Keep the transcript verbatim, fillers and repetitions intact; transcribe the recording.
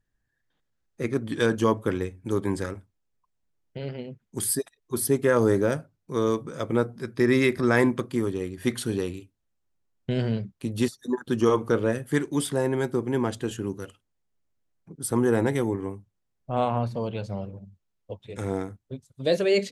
एक जॉब कर ले दो तीन साल। हम्म हम्म। उससे उससे क्या होएगा, अ, अपना तेरी एक लाइन पक्की हो जाएगी, फिक्स हो जाएगी हम्म हम्म। कि जिस लाइन में तू जॉब कर रहा है फिर उस लाइन में तू अपने मास्टर शुरू कर। समझ रहा है ना क्या बोल रहा हूँ? हाँ हाँ, समझ गया समझ गया। ओके। हाँ। वैसे भाई एक